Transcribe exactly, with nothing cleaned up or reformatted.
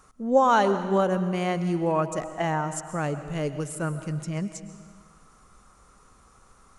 "Why, what a man you are to ask!" cried Peg with some contempt.